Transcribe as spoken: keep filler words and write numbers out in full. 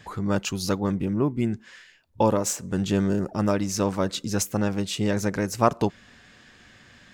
meczu z Zagłębiem Lubin oraz będziemy analizować i zastanawiać się, jak zagrać z Wartą.